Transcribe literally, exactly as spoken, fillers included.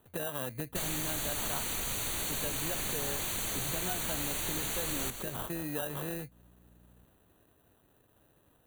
faire euh, déterminant data, c'est-à-dire que, évidemment, quand notre téléphone est assez usagé,